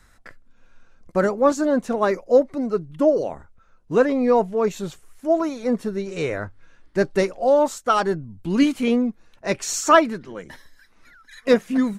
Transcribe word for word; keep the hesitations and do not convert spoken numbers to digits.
But it wasn't until I opened the door, letting your voices fully into the air, that they all started bleating excitedly. If you've